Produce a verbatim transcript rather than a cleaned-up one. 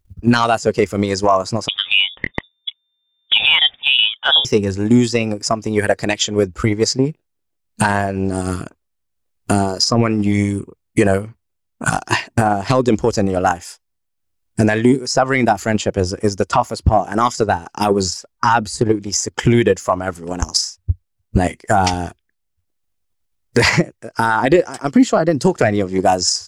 now that's okay for me as well. It's not something is losing something you had a connection with previously, and uh, uh, someone you you know uh, uh, held important in your life, and then lo- severing that friendship is is the toughest part. And after that, I was absolutely secluded from everyone else. Like uh, I did, I'm pretty sure I didn't talk to any of you guys